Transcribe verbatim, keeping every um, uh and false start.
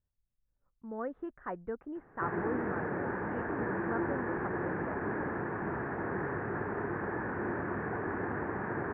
মই সেই খাদ্যখিনি চাবই নোৱাৰো। এইটো নোহোৱাকৈ মোৰ খাবলৈ মন।